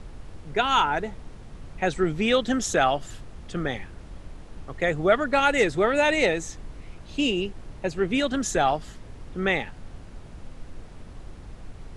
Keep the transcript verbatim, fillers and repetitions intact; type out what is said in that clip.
God has revealed himself to man. Okay, whoever God is, whoever that is, he has revealed himself to man.